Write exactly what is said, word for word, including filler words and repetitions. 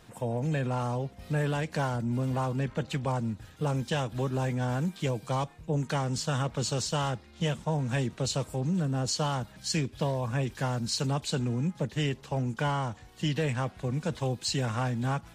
ของในลาวในรายการเมืองลาวในปัจจุบันหลังจากบทรายงานเกี่ยวกับองค์การสหประชาชาติเรียกร้องให้ประชาคมนานาชาติสืบต่อให้การสนับสนุนประเทศทองกาที่ได้รับผลกระทบเสียหายนัก